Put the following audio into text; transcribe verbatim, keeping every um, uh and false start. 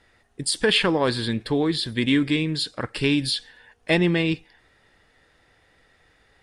It specializes in toys, video games, arcades, anime,